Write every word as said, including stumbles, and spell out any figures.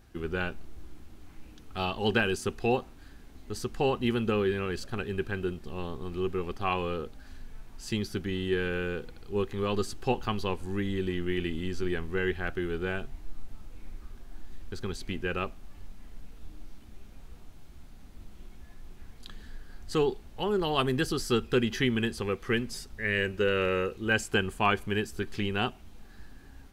with that. Uh, all that is support. The support, even though you know it's kind of independent on, on a little bit of a tower, seems to be uh, working well. The support comes off really, really easily. I'm very happy with that. Just going to speed that up. So all in all, I mean, this was uh, thirty-three minutes of a print and uh, less than five minutes to clean up.